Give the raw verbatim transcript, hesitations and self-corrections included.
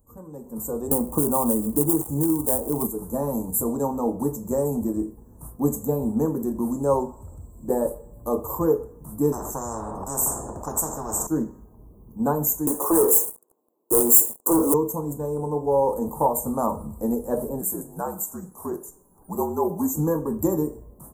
incriminate themselves. They didn't put it on there. They just knew that it was a gang. So we don't know which gang did it, which gang member did it, but we know that a Crip did it from this particular street, ninth Street Crips. They put Lil Tony's name on the wall and crossed him out. And it, at the end it says ninth Street Crips. We don't know which member did it,